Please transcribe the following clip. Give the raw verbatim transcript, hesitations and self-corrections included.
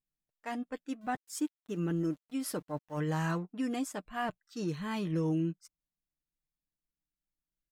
การปฏิบัติสิทธิมนุษย์อยู่สปป.ลาวอยู่ในสภาพขี้ห้ายลง